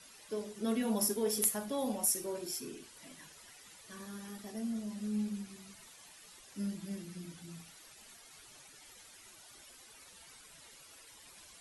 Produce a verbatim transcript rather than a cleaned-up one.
の量もすごいし、砂糖もすごいしみたいな。ああ、食べ物、うんうんうんうんうん。